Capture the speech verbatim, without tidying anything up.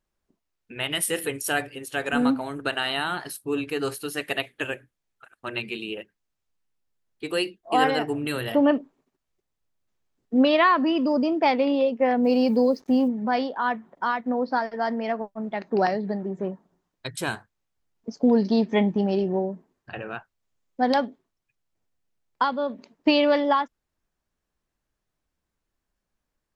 मैंने सिर्फ Insta Instagram हम्म। Account बनाया स्कूल के दोस्तों से कनेक्ट होने के लिए, कि कोई इधर और उधर घूमने हो जाए। तुम्हें, मेरा अभी दो दिन पहले ही एक अ, मेरी दोस्त थी भाई, आठ आठ नौ साल बाद मेरा कांटेक्ट हुआ है उस बंदी से। अच्छा। स्कूल की फ्रेंड थी मेरी वो। अरे वाह। मतलब अब फेयरवेल लास्ट